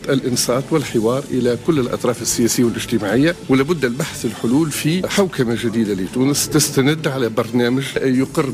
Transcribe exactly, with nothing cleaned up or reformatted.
الإنصات والحوار إلى كل الأطراف السياسية والاجتماعية، ولابد البحث الحلول في حوكمة جديدة لتونس تستند على برنامج يقر